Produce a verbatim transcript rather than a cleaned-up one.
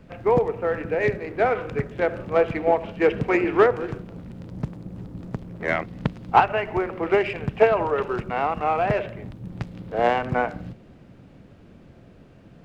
Go over thirty days, and he doesn't, except unless he wants to just please Rivers. Yeah. I think we're in a position to tell Rivers now, not ask him. And uh,